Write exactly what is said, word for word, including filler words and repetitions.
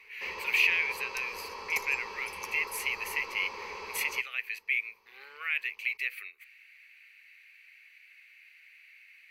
sort of shows that those people in a room did see the city and city life as being radically different.